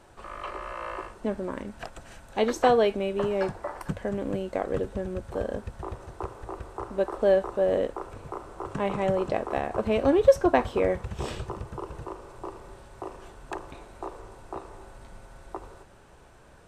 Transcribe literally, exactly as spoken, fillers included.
Never mind. I just thought like maybe I permanently got rid of him with the the cliff, but I highly doubt that. Okay, let me just go back here.